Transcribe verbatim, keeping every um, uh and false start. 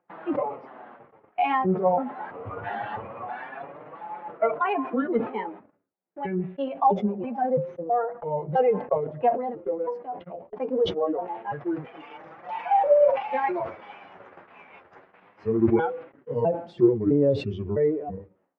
He did. And I agree with him when he ultimately voted for, voted to get rid of Pasco. I think it was one of them. I agree with him. Senator Brown, uh, certainly, this is a very... Uh,